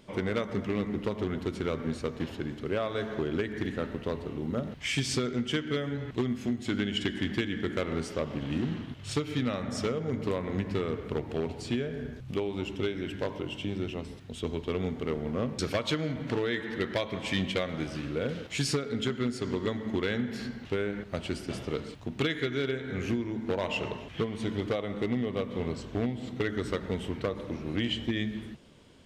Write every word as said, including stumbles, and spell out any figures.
parteneriat împreună cu toate unitățile administrativ-teritoriale, cu Electrica, cu toată lumea și să începem, în funcție de niște criterii pe care le stabilim, să finanțăm într-o anumită proporție, douăzeci, treizeci, patruzeci, cincizeci la sută, o să hotărâm împreună, să facem un proiect pe patru-cinci ani de zile și să începem să băgăm curent pe aceste străzi, cu precădere în jurul orașelor. Domnul secretar încă nu mi-a dat un răspuns, cred că s-a consultat cu juriștii.